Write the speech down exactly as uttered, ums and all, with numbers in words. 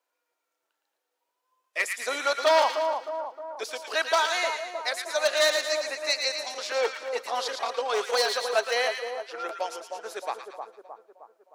Est-ce qu'ils ont eu le temps de se préparer? Est-ce qu'ils avaient réalisé qu'ils étaient étrangers, étrangers pardon, et voyageurs sur la terre? Je ne le pense pas, je ne sais pas.